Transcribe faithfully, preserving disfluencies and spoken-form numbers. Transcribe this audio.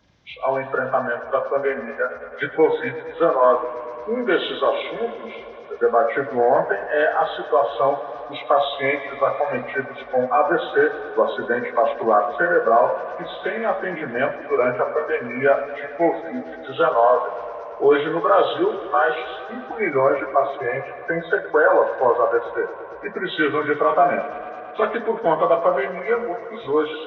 ao enfrentamento da pandemia de covid dezenove. Um desses assuntos debatido ontem é a situação dos pacientes acometidos com A V C, do acidente vascular cerebral, e sem atendimento durante a pandemia de covid dezenove. Hoje, no Brasil, mais de cinco milhões de pacientes têm sequelas pós-A V C e precisam de tratamento. Só que, por conta da pandemia, muitos hoje